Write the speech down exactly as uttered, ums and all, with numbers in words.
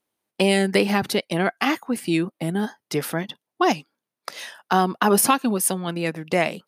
and they have to interact with you in a different way. Um, I was talking with someone the other day,